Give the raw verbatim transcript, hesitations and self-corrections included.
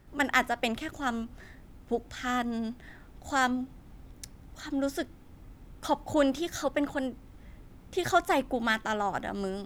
มันอาจจะเป็นแค่ความผูกพันความความรู้สึกขอบคุณที่เขาเป็นคนที่เข้าใจกูมาตลอดอะมึง